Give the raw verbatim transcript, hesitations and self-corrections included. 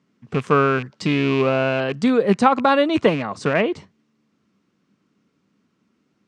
prefer to uh, do talk about anything else, right?